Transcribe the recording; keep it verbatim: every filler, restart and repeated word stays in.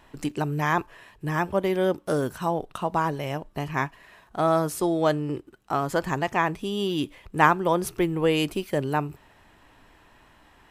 ติดลำน้ำน้ำก็ได้เริ่มเอ่อเข้าเข้าบ้านแล้วนะคะเอ่อส่วนเอ่อสถานการณ์ที่น้ำล้นสปรินเวย์ที่เขื่อนลำ